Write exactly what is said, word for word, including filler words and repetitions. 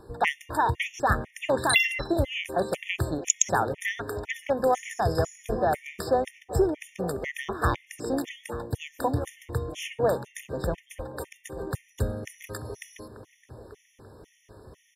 赶快下后上并而整体小了更多的人物的人生进入你的脑海心海丰为你的生活。